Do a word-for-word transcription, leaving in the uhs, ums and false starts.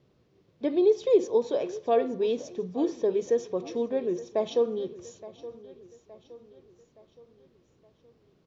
The ministry is also exploring ways to boost services for children with special needs.